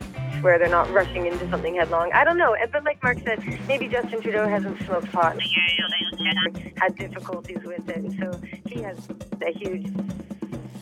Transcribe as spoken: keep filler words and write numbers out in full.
where they're not rushing into something headlong. I don't know, but like Mark said, maybe Justin Trudeau hasn't smoked pot, had difficulties with it, so he has a huge